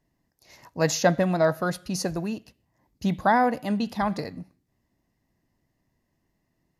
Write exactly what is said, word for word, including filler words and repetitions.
Let's jump in with our first piece of the week. Be proud and be counted.